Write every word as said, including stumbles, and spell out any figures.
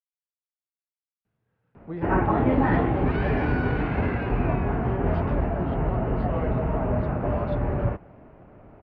We have